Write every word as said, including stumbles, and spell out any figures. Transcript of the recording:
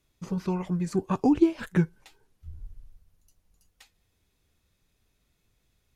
vendant leur maison à Olliergues.